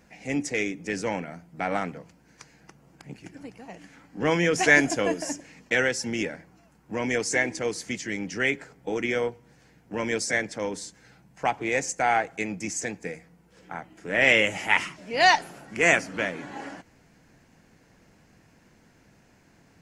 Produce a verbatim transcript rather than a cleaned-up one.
Gente de Zona, Bailando. Thank you. Really good. Romeo Santos, Eres Mia. Romeo Santos featuring Drake, Audio. Romeo Santos, Propuesta Indecente. I play. Yes. Yes, babe.